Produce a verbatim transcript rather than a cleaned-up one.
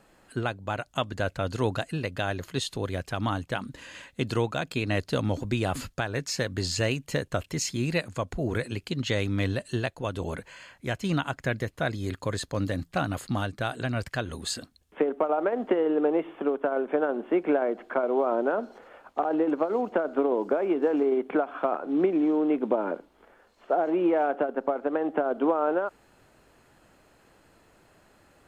l-akbar qabda ta' droga illegali fl-istorja ta' Malta. Id-droga kienet moħbija f'pallets biż-żejt ta' tisjir vapur li kien ġej mill-Ekwador. Jatina aktar dettalji l-korrispondent tagħna f'Malta Leonard Kallus. Fil-Parlament il-Ministru tal-Finanzi Clyde Caruana qal li l-valur ta' droga jidher li tlaħħaq miljuni kbar. Stqarrija ta' Dipartiment ta' Dwana